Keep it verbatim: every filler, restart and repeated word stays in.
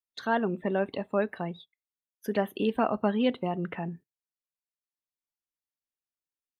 Strahlung verläuft erfolgreich, sodass Eva operiert werden kann.